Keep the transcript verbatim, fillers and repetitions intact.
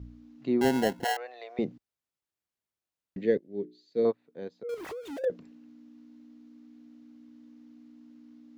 Given the current limit, the project would serve as a